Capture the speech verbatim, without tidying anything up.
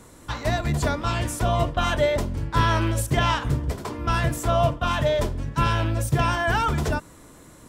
Yeah, with your mind, soul, body, and the sky. Mind, soul, body, and the sky.